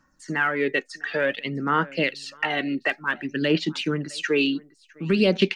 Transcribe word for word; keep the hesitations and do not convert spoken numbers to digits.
scenario that's occurred in the market um, that might be related to your industry, re-educate